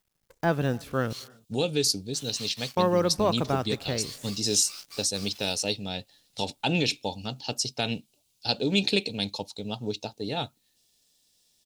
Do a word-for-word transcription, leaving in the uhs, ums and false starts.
evidence room. Woher willst du wissen, dass es nicht schmeckt, wenn du es noch nie probiert hast? Und dieses, dass er mich da, sag ich mal, drauf angesprochen hat, hat sich dann, hat irgendwie einen Klick in meinen Kopf gemacht, wo ich dachte, ja,